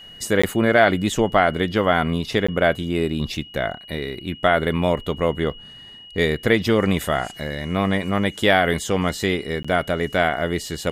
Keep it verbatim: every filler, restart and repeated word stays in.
I funerali di suo padre Giovanni, celebrati ieri in città. Eh, il padre è morto proprio eh, tre giorni fa. Eh, non è, non è chiaro, insomma, se eh, data l'età avesse saputo